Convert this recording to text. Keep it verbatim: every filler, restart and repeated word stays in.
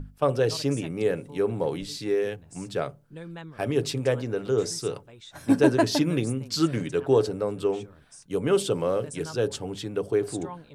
放在心里面有某一些我们讲还没有清干净的垃圾，你在这个心灵之旅的过程当中，有没有什么也是在重新的恢复